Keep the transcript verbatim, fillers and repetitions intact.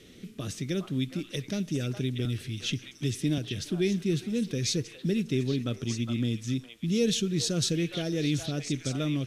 pasti gratuiti e tanti altri benefici destinati a studenti e studentesse meritevoli ma privi di mezzi. Gli E R S U di Sassari e Cagliari infatti per l'anno